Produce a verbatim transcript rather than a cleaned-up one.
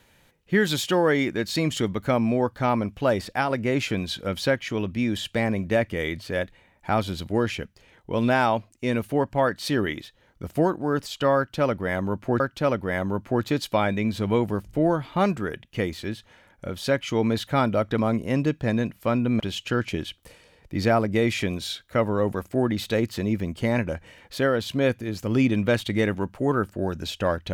Here's a story that seems to have become more commonplace: allegations of sexual abuse spanning decades at houses of worship. Well, now, in a four-part series, the Fort Worth Star-Telegram report, Telegram reports its findings of over four hundred cases of sexual misconduct among independent fundamentalist churches. These allegations cover over forty states and even Canada. Sarah Smith is the lead investigative reporter for the Star-Telegram.